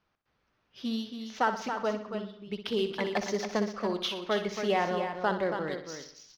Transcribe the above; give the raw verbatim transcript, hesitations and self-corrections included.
He subsequently became an assistant coach for the Seattle Thunderbirds.